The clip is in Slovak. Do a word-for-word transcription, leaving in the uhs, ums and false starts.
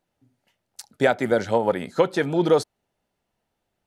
piaty verš hovorí, choďte v múdrosti